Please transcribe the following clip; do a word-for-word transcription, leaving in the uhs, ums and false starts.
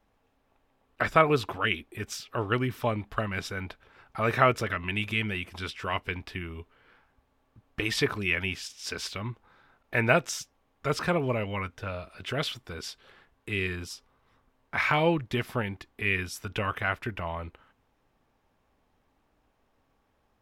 I thought it was great. It's a really fun premise, and I like how it's like a mini game that you can just drop into basically any system. And that's that's kind of what I wanted to address with this, is how different is The Dark After Dawn